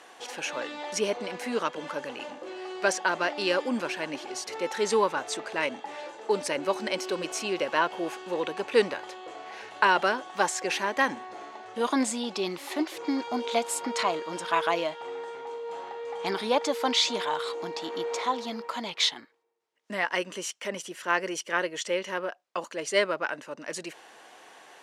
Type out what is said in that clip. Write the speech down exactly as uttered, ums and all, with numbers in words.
nicht verschollen. Sie hätten im Führerbunker gelegen. Was aber eher unwahrscheinlich ist, der Tresor war zu klein und sein Wochenenddomizil, der Berghof, wurde geplündert. Aber was geschah dann? Hören Sie den fünften und letzten Teil unserer Reihe. Henriette von Schirach und die Italian Connection. Naja, eigentlich kann ich die Frage, die ich gerade gestellt habe, auch gleich selber beantworten. Also die